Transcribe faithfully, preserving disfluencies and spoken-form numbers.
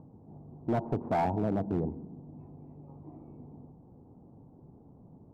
นักศึกษาและนักเรียน